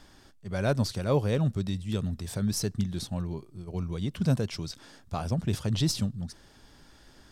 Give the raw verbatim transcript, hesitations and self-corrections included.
Et bien là, dans ce cas-là, au réel, on peut déduire donc, des fameux sept mille deux cents euros de loyer, tout un tas de choses. Par exemple, les frais de gestion. Donc,